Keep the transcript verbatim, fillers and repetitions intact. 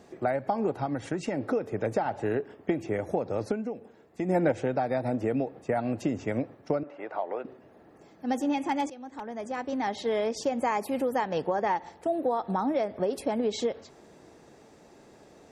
来帮助他们实现个体的价值，并且获得尊重。今天的时大家谈节目将进行专题讨论。那么今天参加节目讨论的嘉宾呢，是现在居住在美国的中国盲人维权律师。